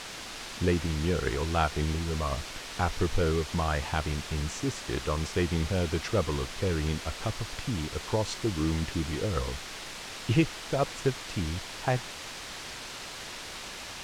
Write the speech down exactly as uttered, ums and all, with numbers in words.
Lady Muriel laughingly remarked, apropos of my having insisted on saving her the trouble of carrying a cup of tea across the room to the Earl. If cups of tea had